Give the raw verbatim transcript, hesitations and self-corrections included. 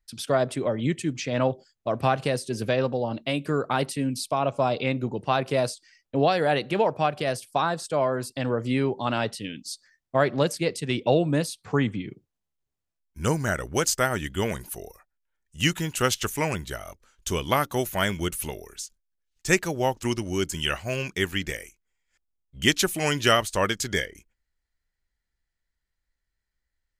subscribe to our YouTube channel. Our podcast is available on Anchor, iTunes, Spotify, and Google Podcasts. And while you're at it, give our podcast five stars and review on iTunes. All right, let's get to the Ole Miss preview. No matter what style you're going for, you can trust your flooring job to Alaco Fine Wood Floors. Take a walk through the woods in your home every day. Get your flooring job started today